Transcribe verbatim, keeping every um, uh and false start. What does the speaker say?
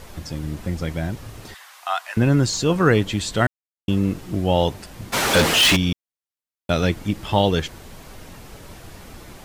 and things like that. Uh, and then in the Silver Age, you start seeing Walt achieve, uh, like, eat polished